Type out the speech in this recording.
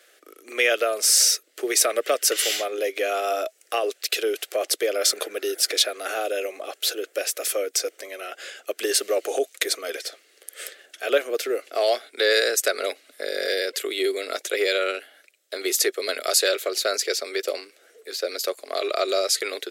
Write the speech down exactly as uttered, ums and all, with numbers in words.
Medans på vissa andra platser får man lägga allt krut på att spelare som kommer dit ska känna här är de absolut bästa förutsättningarna att bli så bra på hockey som möjligt. Eller vad tror du? Ja, det stämmer nog. Jag tror Djurgården attraherar en viss typ av människor, alltså i alla fall svenskar som vet om just det med Stockholm. Alla, alla skulle nog inte